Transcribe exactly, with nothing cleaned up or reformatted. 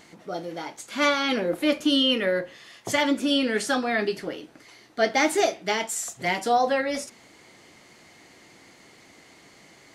whether that's ten or fifteen or seventeen or somewhere in between. But that's it. That's, that's all there is.